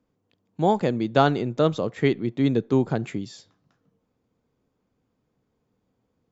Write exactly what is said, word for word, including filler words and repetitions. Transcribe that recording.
more can be done in terms of trade between the two countries